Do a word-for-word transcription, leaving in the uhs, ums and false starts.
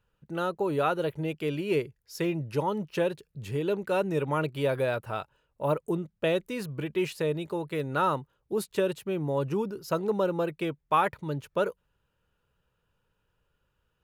घटना को याद रखने के लिए सेंट जॉन चर्च, झेलम का निर्माण किया गया था और उन पैंतीस ब्रिटिश सैनिकों के नाम उस चर्च में मौजूद संगमरमर के पाठ मंच पर